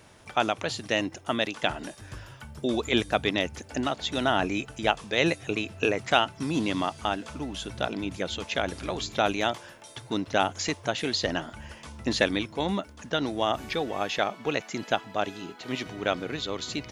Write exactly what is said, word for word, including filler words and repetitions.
bħala President Amerikan u l-Kabinett Nazzjonali jaqbel li l-età minima għal l-użu tal-midja soċjali fl-Awstralja tkun ta' sittax-il sena. Insellmilkom dan huwa ġewwa għaxa bulettin ta' aħbarijiet miġbura mir-riżorsi